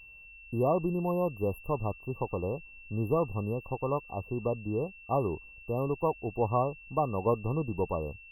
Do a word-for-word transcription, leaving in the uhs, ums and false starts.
ইয়াৰ বিনিময়ত জ্যেষ্ঠ ভাতৃসকলে নিজৰ ভনীয়েকসকলক আশীৰ্বাদ দিয়ে আৰু তেওঁলোকক উপহাৰ বা নগদ ধনো দিব পাৰে।